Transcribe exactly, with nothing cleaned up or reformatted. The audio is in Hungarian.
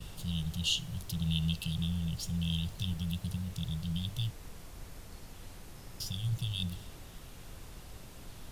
forint, és mit tudom én, mi kell, nem emlékszem, mi előtte, de gyakorlatilag utána dobálták. Szerintem egy